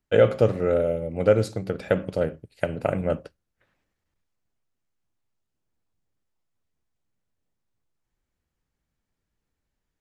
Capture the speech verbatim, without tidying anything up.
ايه اكتر آه، مدرس كنت بتحبه؟ طيب كان بتاع أنهي مادة؟